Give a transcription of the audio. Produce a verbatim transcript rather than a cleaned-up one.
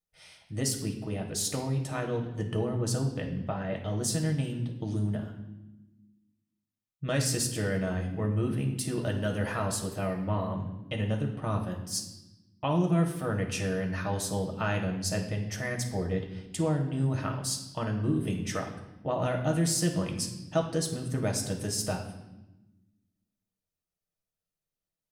This week we have a story titled The Door Was Open by a listener named Luna. My sister and I were moving to another house with our mom in another province. All of our furniture and household items had been transported to our new house on a moving truck, while our other siblings helped us move the rest of the stuff.